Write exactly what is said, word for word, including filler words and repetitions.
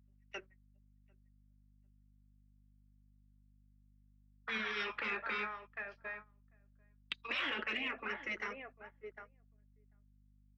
Mm, ok, ok, ok, ok. Bello, carino come attività.